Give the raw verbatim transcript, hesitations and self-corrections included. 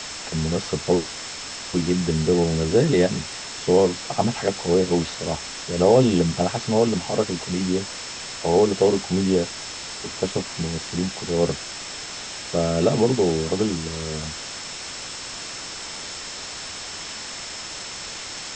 كان ممثل قوي جدا ده وما زال يعني. بس هو عمل حاجات قوية قوي الصراحة. يعني هو اللي أنا حاسس إن هو اللي محرك الكوميديا، أو هو اللي طور الكوميديا واكتشف ممثلين كتار. فلا برضه راجل